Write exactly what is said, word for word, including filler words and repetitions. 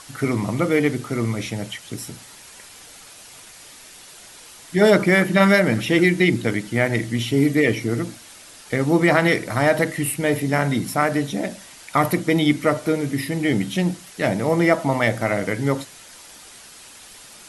Kırılmam da böyle bir kırılma işin açıkçası. Yok yok, köye falan vermedim. Şehirdeyim tabii ki. Yani bir şehirde yaşıyorum. E, bu bir hani hayata küsme falan değil. Sadece artık beni yıprattığını düşündüğüm için yani onu yapmamaya karar verdim. Yoksa